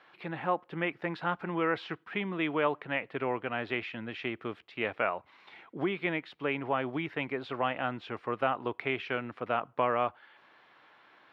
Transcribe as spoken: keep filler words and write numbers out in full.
can help to make things happen. We're a supremely well-connected organization in the shape of T F L. We can explain why we think it's the right answer for that location, for that borough.